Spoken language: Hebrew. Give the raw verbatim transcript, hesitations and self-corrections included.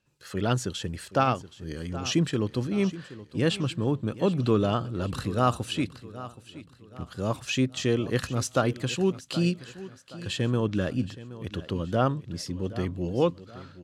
פרילנסר שנפטר, היורשים שלו טובים, יש משמעות מאוד גדולה לבחירה החופשית. לבחירה החופשית של איך נעשתה ההתקשרות, כי קשה מאוד להעיד את אותו אדם מסיבות די ברורות.